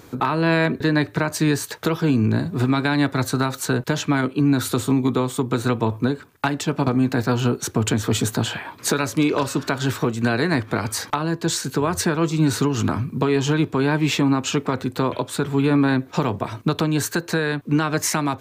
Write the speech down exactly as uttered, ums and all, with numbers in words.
ale rynek pracy jest trochę inny. Wymagania pracodawcy też mają inne w stosunku do osób bezrobotnych, a i trzeba pamiętać też, że społeczeństwo się starzeje. Coraz mniej osób także wchodzi na rynek pracy, ale też sytuacja rodzin jest różna, bo jeżeli pojawi się na przykład, i to obserwujemy, choroba, no to niestety nawet sama